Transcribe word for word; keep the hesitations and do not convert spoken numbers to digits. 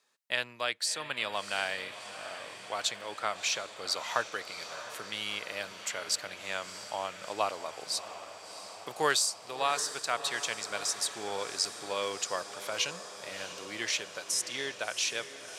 And like so many alumni, uh, watching OCOM shut was a heartbreaking event for me and Travis Cunningham on a lot of levels. Of course, the loss of a top-tier Chinese medicine school is a blow to our profession and the leadership that steered that ship